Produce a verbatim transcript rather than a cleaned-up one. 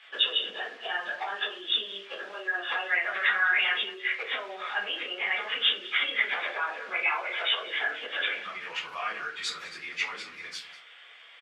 situation. And honestly, he is a lawyer and a fighter and overcomer, and he is so amazing. And I don't think he sees himself as God right now, especially since it's a dream. I mean, he'll provide or do some things that he enjoys and he thinks